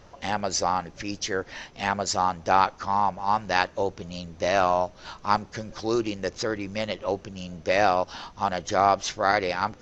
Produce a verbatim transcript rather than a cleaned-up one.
Amazon feature, amazon dot com, on that opening bell. I'm concluding the thirty minute opening bell on a Jobs Friday. I'm